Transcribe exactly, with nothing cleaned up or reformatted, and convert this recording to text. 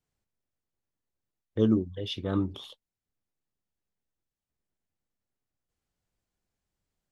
حلو، ماشي، كمل.